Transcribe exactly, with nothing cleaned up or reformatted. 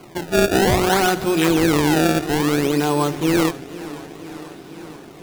للمؤمنين وفي